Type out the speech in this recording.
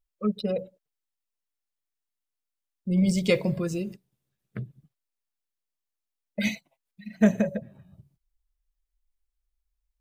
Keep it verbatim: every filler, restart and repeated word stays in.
Ok. Les musiques à composer.